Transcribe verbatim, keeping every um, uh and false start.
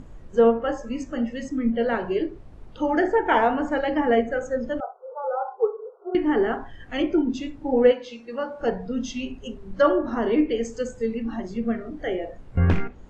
जवळपास वीस पंचवीस मिनिटं लागेल. थोडासा काळा मसाला घालायचा असेल तर घाला आणि तुमची कोहळ्याची किंवा कद्दूची एकदम भारी टेस्ट असलेली भाजी बनवून तयार.